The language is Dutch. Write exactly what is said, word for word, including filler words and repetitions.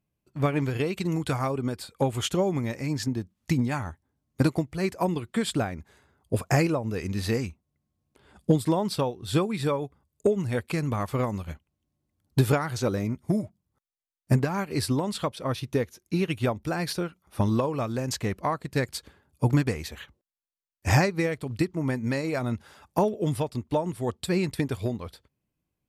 waarin we rekening moeten houden met overstromingen eens in de tien jaar. Met een compleet andere kustlijn of eilanden in de zee. Ons land zal sowieso onherkenbaar veranderen. De vraag is alleen hoe. En daar is landschapsarchitect Erik-Jan Pleister van Lola Landscape Architects ook mee bezig. Hij werkt op dit moment mee aan een alomvattend plan voor tweeëntwintighonderd.